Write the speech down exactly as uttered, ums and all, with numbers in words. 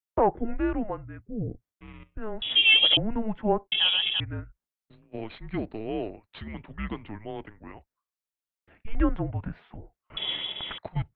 다 공대로만 내고 그냥 너무너무 좋았기는. 와, 신기하다. 지금은 독일 간 지 얼마나 된 거야? 이 년 정도 됐어. 그